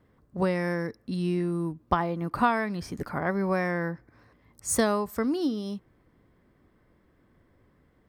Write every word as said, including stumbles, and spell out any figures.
where you buy a new car and you see the car everywhere. So for me,